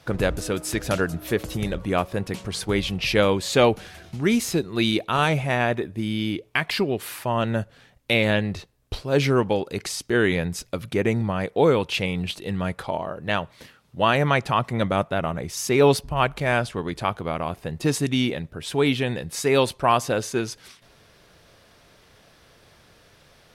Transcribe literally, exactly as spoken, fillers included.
Welcome to episode six hundred fifteen of the Authentic Persuasion Show. So recently I had the actual fun and pleasurable experience of getting my oil changed in my car. Now, why am I talking about that on a sales podcast where we talk about authenticity and persuasion and sales processes?